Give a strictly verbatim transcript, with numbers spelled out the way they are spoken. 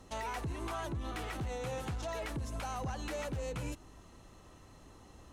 I do money, yeah. Joy Mister Wale, baby.